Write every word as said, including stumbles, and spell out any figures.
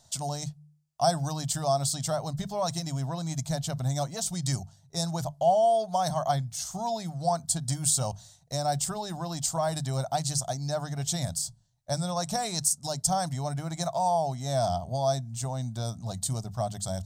I really, truly, honestly try. When people are like, Andy, we really need to catch up and hang out. Yes, we do. And with all my heart, I truly want to do so. And I truly, really try to do it. I just, I never get a chance. And then they're like, hey, it's like time. Do you want to do it again? Oh, yeah. Well, I joined uh, like two other projects I have